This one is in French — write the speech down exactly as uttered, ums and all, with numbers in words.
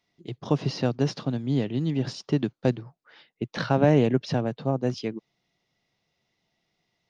Il est professeur d'astronomie à l'université de Padoue et travaille à l'observatoire d'Asiago.